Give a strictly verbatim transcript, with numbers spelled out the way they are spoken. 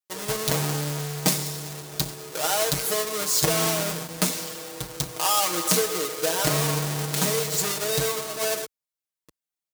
Right from the start, I would take it down.